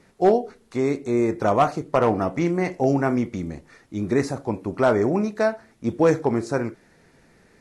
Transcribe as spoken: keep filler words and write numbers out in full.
o que eh, trabajes para una pyme o una MIPYME. Ingresas con tu clave única y puedes comenzar el